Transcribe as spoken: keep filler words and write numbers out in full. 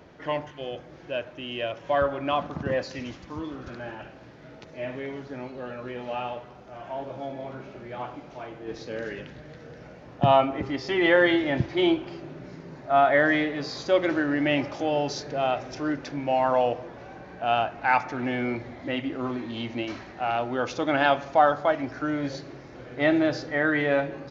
comfortable that the uh, fire would not progress any further than that, and we was gonna, we're going to re-allow uh, all the homeowners to reoccupy this area. Um, if you see the area in pink, uh, area is still going to be remain closed uh, through tomorrow uh, afternoon, maybe early evening. Uh, we are still going to have firefighting crews in this area